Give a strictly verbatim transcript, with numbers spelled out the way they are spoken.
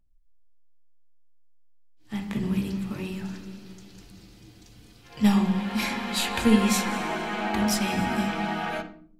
I've been waiting for you. No, please, don't say anything.